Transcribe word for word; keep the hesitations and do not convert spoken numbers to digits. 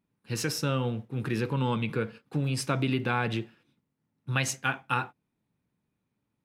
recessão, com crise econômica, com instabilidade. Mas a, a,